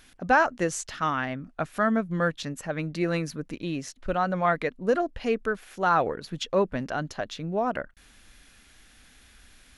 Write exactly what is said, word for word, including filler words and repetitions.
About this time, a firm of merchants having dealings with the East put on the market little paper flowers which opened on touching water.